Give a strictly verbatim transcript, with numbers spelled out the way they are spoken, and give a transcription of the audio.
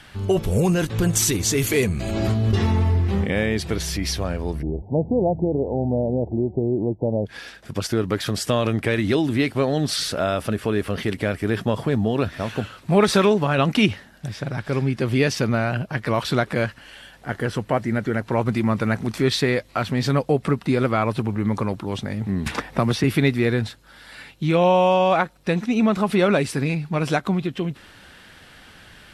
op honderd punt ses F M. Ja, is presies waar hy wil wees. Maar veel lekker om uh, ja, geleerd te ook dan uh, vir pastoor Bux van Staden kyk die heel week by ons uh, van die Volle Evangelie Kerk Reg. Maar goeiemôre, welkom. Môre Cyril, baie dankie. Dit is lekker om hier te wees en uh, ek lag so lekker. Ek is op pad hier toe en ek praat met iemand en ek moet vir jou sê, as mense nou oproep die hele wêreld se probleme kan oplos, nee, hmm. dan besef jy net weer eens, ja, ek dink nie iemand gaan vir jou luister nie, maar dit is lekker om met jou chomie